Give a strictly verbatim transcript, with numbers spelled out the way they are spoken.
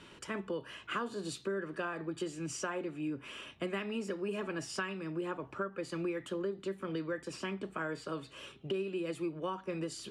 temple houses the Spirit of God, which is inside of you. And that means that we have an assignment, we have a purpose, and we are to live differently. We're to sanctify ourselves daily as we walk in this